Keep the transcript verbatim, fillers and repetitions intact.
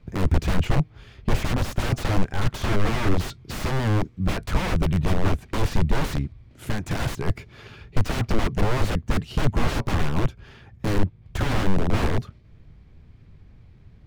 in potential. If you have thoughts on Axl Rose singing that tour that he did with A C D C, fantastic. He talked about the music that he grew up around and touring the world.